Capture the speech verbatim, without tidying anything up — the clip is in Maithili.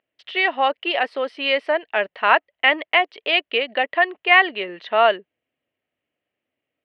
राष्ट्रीय हॉकी एसोसिएशन अर्थात एन एच ए के गठन कयल गेल छल।